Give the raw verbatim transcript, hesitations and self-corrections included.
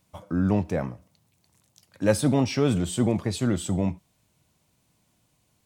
long terme. La seconde chose, le second précieux, le second